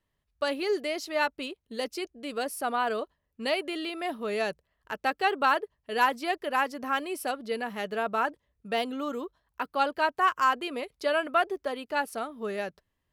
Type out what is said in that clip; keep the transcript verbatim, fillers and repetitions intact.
पहिल देशव्यापी 'लचित दिवस' समारोह नई दिल्लीमे होयत आ तकर बाद राज्यक राजधानीसभ जेना हैदराबाद, बेंगलुरु आ कोलकाता आदि मे चरणबद्ध तरीकासँ होयत।